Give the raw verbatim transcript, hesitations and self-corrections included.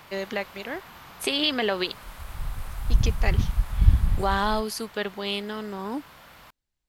de Black Mirror. Sí, me lo vi. ¿Y qué tal? Wow, súper bueno, ¿no?